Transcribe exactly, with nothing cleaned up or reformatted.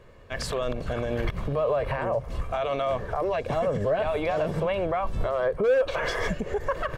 Next one, and then you... But like how? I don't know. I'm like out of breath. Yo, you gotta swing, bro. All right.